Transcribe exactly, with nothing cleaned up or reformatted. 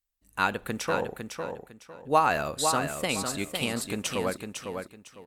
out of control, out of control, while some things you can't control, control, control.